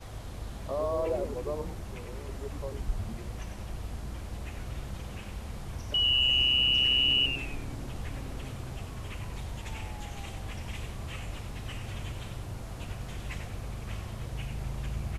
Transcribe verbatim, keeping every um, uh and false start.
اه لا الموضوع مش خالص.